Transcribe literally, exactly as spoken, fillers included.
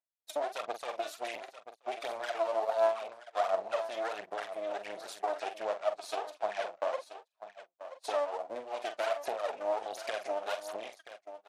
sports episode this week. Weekend ran a little long. Um, nothing really breaking in the news of sports. I do have episodes planned, but so we will get back to our normal schedule next week.